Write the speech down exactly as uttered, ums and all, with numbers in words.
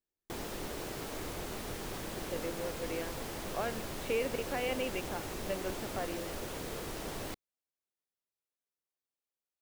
चलिए बहुत बढ़िया। और शेर देखा या नहीं देखा जंगल सफारी में?